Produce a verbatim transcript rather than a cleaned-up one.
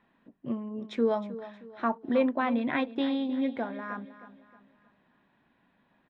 ừm, trường học liên quan đến i tê như kiểu là